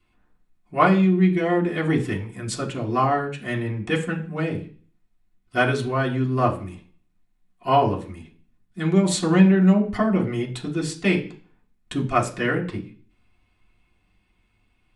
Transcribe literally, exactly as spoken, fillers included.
Why you regard everything in such a large and indifferent way? That is why you love me, all of me, and will surrender no part of me to the state, to posterity.